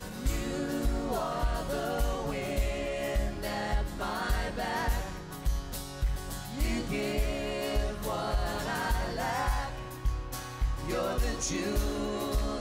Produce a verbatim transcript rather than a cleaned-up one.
You are the wind at my back. You give what I lack. You're the jewel